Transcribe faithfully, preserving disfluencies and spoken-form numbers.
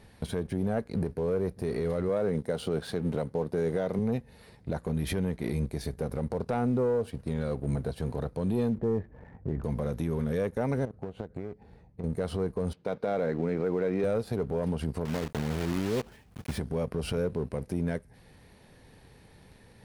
Nos ha hecho I N A C de poder este, evaluar, en caso de ser un transporte de carne, las condiciones que, en que se está transportando, si tiene la documentación correspondiente, el comparativo con la vía de carga, cosa que en caso de constatar alguna irregularidad se lo podamos informar como es debido y que se pueda proceder por parte de I N A C